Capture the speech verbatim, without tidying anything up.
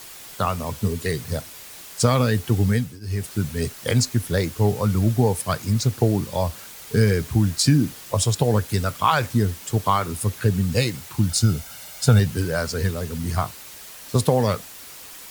Der er nok noget galt her. Så er der et dokument vedhæftet med danske flag på og logoer fra Interpol og øh, politiet, og så står der Generaldirektoratet for Kriminalpolitiet. Sådan et ved jeg altså heller ikke, om vi har. Så står der